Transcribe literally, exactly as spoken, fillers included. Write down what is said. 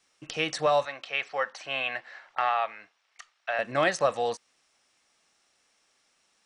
K twelve and K fourteen um, uh, noise levels